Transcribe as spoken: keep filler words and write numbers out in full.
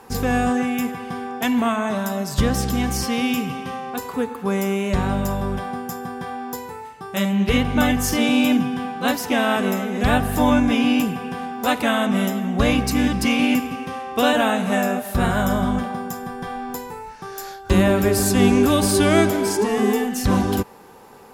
Valley, and my eyes just can't see a quick way out. And it might seem life's got it out for me, like I'm in way too deep, but I have found every single circumstance I can